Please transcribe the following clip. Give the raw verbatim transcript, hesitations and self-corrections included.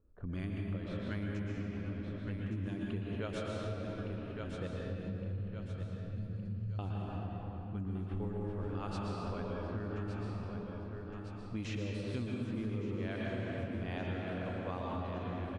commanded by strangers, and do not get justice, justice, justice. I, when reported for hospital by the surgeons, we shall soon feel the reaction of matter of voluntary.